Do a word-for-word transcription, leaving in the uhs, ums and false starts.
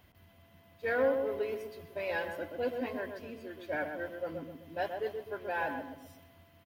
Gerald released to fans a cliffhanger teaser chapter from "Method for Madness".